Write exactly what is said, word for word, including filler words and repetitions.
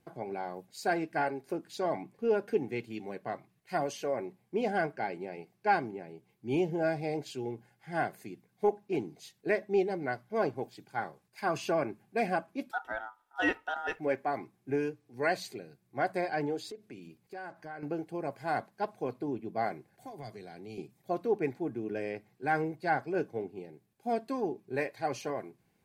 ของลาวใส่การฝึกซ้อมเพื่อขึ้นเวทีมวยปั้มท้าวซ้อนมีร่างกายใหญ่กล้ามใหญ่มีเหือแหงสูงห้าฟีตหกอินช์และมีน้ำหนักหนึ่งร้อยหกสิบปอนด์ท้าวซ้อนได้รับอิทธิพลมวยปั้มหรือ wrestler มาแต่อายุสิบปีจากการเบิ่งโทรภาพกับพ่อตู้อยู่บ้านเพราะว่าเวลานี้พ่อตู้เป็นผู้ดูแลหลังจากเลิกโรงเรียนพ่อตู้และท้าวซ้อน